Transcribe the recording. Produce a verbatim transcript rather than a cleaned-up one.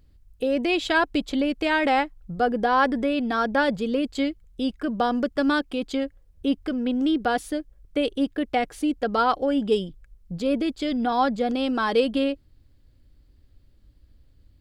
एह्दे शा पिछले ध्याड़ै बगदाद दे नाहदा जि'ले च इक बम्ब धमाके च इक मिनी बस ते इक टैक्सी तबाह् होई गेई, जेह्दे च नौ जने मारे गे।